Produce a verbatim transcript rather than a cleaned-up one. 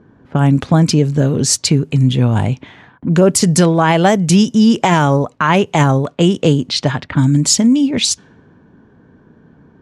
Find plenty of those to enjoy. Go to Delilah, D E L I L A H dot com and send me your